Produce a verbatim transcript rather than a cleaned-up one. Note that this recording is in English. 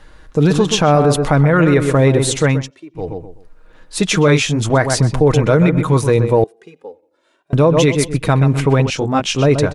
The little child is primarily afraid of strange people. Situations wax important only because they involve people, and objects become influential much later.